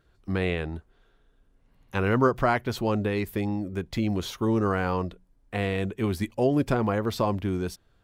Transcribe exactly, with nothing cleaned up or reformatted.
man. And I remember at practice one day, thing the team was screwing around, and it was the only time I ever saw him do this.